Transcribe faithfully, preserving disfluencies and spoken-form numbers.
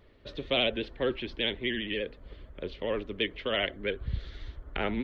justified this purchase down here yet as far as the big track, but I'm